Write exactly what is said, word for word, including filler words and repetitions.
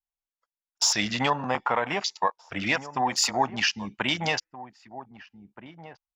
Соединенное Королевство приветствует сегодняшние прения